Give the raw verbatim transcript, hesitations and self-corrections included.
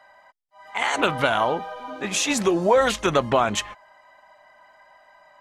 Annabelle? She's the worst of the bunch.